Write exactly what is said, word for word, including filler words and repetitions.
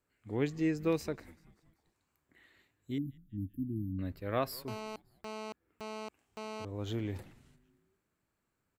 гвозди из досок и на террасу. Проложили